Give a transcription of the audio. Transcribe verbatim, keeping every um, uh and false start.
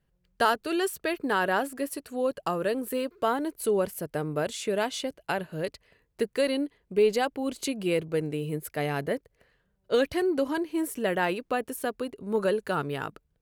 تعطُلس پیٹھ ناراض گٔژھتھ ووت اورنگ زیب پانہٕ ژور ستمبر شُراہ شتھ ارہأٹھ تہٕ کٔرٕن بیجاپوُرچہِ گیر بندی ہٕنز قیادت ٲٹھن دۄہن ہٕنٛزِ لڑایہِ پتہٕ سپٕدۍ مُغل کامیاب۔